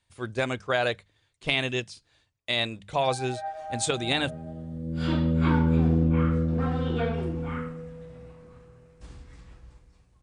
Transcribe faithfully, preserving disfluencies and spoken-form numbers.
for Democratic candidates and causes, and so the N F L